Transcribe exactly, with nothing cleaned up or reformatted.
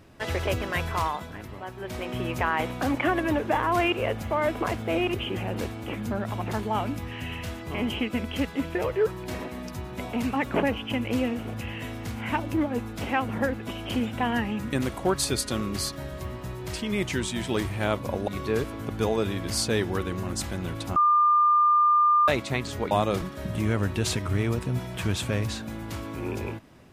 Thanks for taking my call. I love listening to you guys. I'm kind of in a valley as far as my faith. She has a tumor on her lung, and she's in kidney failure. And my question is, how do I tell her that she's dying? In the court systems, teenagers usually have a lot of ability to say where they want to spend their time. Hey, changes what a lot of. Do you ever disagree with him to his face?